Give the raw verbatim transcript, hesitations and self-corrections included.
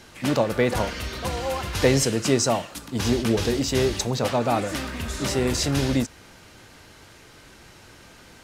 舞蹈的 battle、dancer 的介绍，以及我的一些从小到大的一些心路历程。